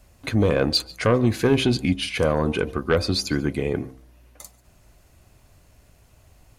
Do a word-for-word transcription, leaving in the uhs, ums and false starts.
Commands: Charlie finishes each challenge and progresses through the game.